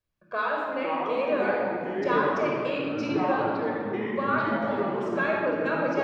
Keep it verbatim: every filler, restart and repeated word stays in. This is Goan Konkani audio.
काळ फुडें केरळ, च्याचें एक चित्र वाट धरून स्काय करता म्हज्या